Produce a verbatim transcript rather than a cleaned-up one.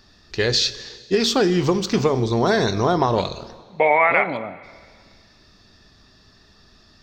Cast. E é isso aí, vamos que vamos, não é? Não é, Marola? Bora! Vamos lá.